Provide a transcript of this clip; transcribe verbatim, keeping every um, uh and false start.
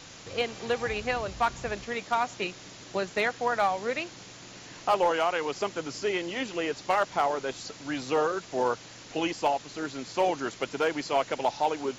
in Liberty Hill, and Fox seven Trudy Koski was there for it all. Rudy? Hi, Loriata. It was something to see, and usually it's firepower that's reserved for police officers and soldiers, but today we saw a couple of Hollywood